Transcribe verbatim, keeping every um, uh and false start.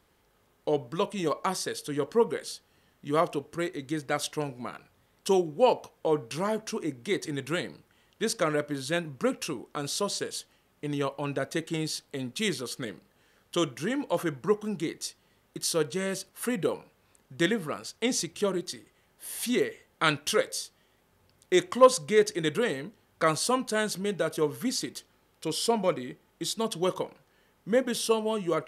or blocking your access to your progress, you have to pray against that strong man. To walk or drive through a gate in a dream, this can represent breakthrough and success in your undertakings in Jesus' name. To dream of a broken gate, it suggests freedom, deliverance, insecurity, fear, and threat. A closed gate in a dream can sometimes mean that your visit to somebody is not welcome. Maybe someone you are